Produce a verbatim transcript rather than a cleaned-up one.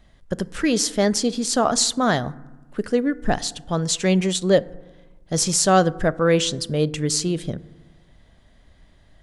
But the priest fancied he saw a smile, quickly repressed, upon the stranger's lip, as he saw the preparations made to receive him.